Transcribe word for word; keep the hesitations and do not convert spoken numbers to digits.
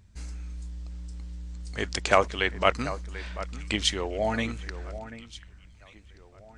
hit the calculate button. It gives you a warning.